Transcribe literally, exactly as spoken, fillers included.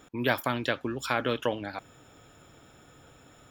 ผมอยากฟังจากคุณลูกค้าโดยตรงนะครับ